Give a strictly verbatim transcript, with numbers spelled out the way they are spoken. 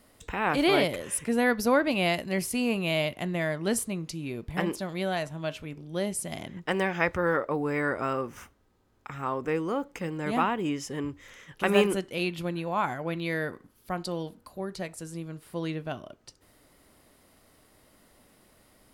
path. It like, is, because they're absorbing it and they're seeing it and they're listening to you. Parents and, don't realize how much we listen. And they're hyper aware of how they look and their yeah. bodies. And I mean, that's the age when you are, when your frontal cortex isn't even fully developed.